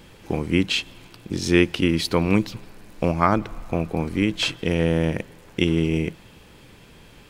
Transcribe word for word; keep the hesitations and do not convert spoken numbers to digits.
convite, dizer que estou muito honrado com o convite é, e